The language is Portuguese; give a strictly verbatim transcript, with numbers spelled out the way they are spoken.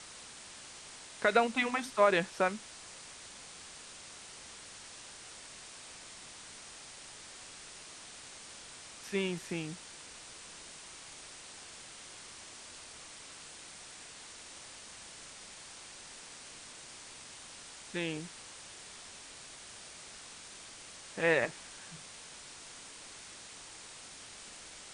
Cada um tem uma história, sabe? Sim, sim. Sim. É.